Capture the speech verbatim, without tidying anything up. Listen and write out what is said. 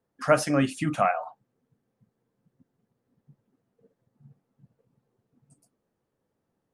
depressingly futile.